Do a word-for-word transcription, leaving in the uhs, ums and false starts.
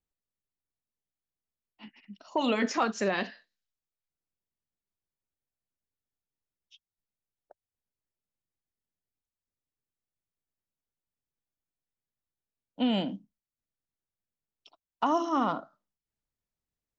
后轮儿翘起来了。嗯啊，